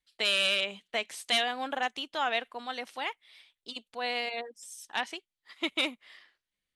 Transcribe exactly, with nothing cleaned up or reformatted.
Te texteo en un ratito a ver cómo le fue y pues así.